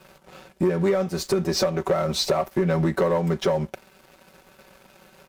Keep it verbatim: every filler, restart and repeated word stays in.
you know, we understood this underground stuff. You know, we got on with John